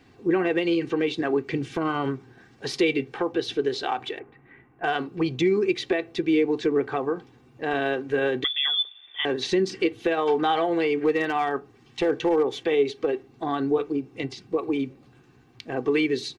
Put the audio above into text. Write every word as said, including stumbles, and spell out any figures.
We don't have any information that would confirm a stated purpose for this object. Um, we do expect to be able to recover uh, the uh, since it fell not only within our territorial space, but on what we what we uh, believe is